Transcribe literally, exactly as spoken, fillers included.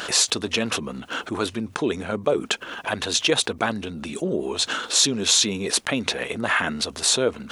to the gentleman who has been pulling her boat, and has just abandoned the oars soon as seeing its painter in the hands of the servant.